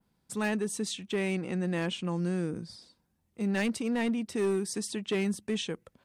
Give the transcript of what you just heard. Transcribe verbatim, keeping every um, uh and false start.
landed Sister Jane in the national news. In nineteen ninety-two, Sister Jane's bishop